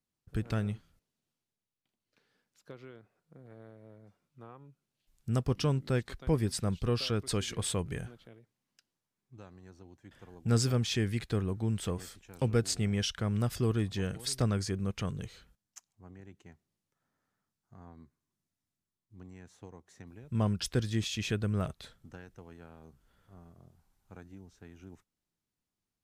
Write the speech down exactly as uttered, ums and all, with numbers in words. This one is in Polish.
pytań. Na początek powiedz nam proszę coś o sobie. Nazywam się Wiktor Loguncow. Obecnie mieszkam na Florydzie w Stanach Zjednoczonych. Mam czterdzieści siedem lat.